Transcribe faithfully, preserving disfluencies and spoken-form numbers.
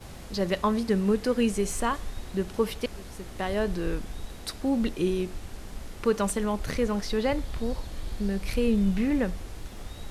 J'avais envie de m'autoriser ça, de profiter de cette période trouble et potentiellement très anxiogène pour me créer une bulle